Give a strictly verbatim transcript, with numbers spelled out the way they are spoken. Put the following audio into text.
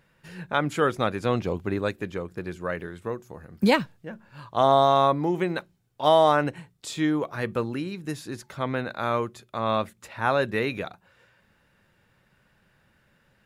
I'm sure it's not his own joke, but he liked the joke that his writers wrote for him. Yeah. Yeah. Uh, moving on to, I believe this is coming out of Talladega.